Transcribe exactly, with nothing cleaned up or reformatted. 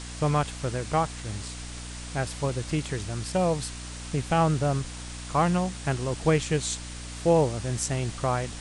so much for their doctrines. As for the teachers themselves, he found them carnal and loquacious, full of insane pride.